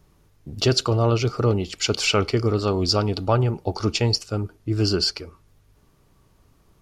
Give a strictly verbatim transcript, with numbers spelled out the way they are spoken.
Dziecko należy chronić przed wszelkiego rodzaju zaniedbaniem, okrucieństwem i wyzyskiem